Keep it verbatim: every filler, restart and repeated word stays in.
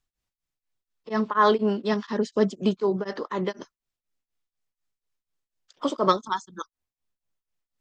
Yang paling yang harus wajib dicoba tuh ada nggak? Aku suka banget sama seblak.